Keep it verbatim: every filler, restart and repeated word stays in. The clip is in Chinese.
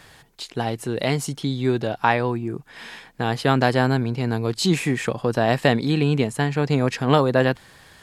来自 N C T U 的 I O U。 那希望大家呢明天能够继续守候在 F M 一零一点三 收听由陈乐为大家